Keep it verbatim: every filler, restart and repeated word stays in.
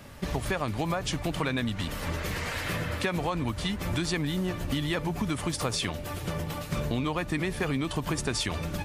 pour faire un gros match contre la Namibie. Cameron Woki, deuxième ligne, il y a beaucoup de frustration. On aurait aimé faire une autre prestation.